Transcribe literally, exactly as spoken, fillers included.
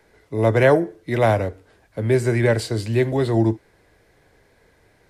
l'hebreu i l'àrab, a més de diverses llengües europees.